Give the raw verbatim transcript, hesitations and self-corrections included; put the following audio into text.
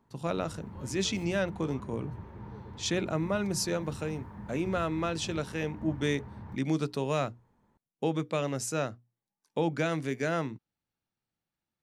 תאכל לחם. אז יש עניין קודם כל של עמל מסוים בחיים. האם העמל שלכם הוא בלימוד התורה, או בפרנסה, או גם וגם,